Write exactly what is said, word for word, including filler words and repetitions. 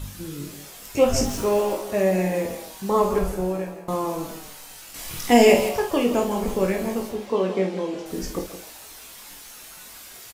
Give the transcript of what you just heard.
κλασικό ε, μαύρο φόρεμα. Ε, τα κολλητά μαύρο φορέματα που κολακεύουν όλες τις κοπές.